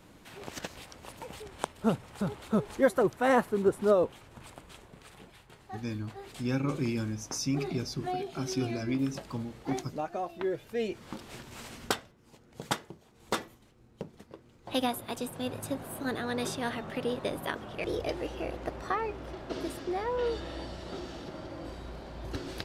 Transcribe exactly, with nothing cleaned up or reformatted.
You're so fast in the snow. Eteno, hierro e iones, zinc y azufre, ácidos lamiles como copa. Knock off your feet. Hey guys, I just made it to the salon. I want to show how pretty it is out here. Over here at the park with the snow.